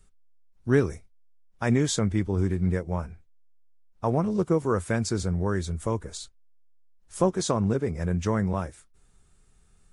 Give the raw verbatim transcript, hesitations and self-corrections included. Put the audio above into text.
Really. I knew some people who didn't get one. I want to look over offenses and worries and focus. Focus on living and enjoying life.